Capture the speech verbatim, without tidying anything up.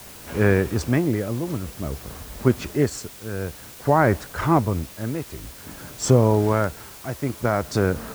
uh, is mainly aluminum smelter, which is uh, quite carbon emitting. So uh, I think that uh,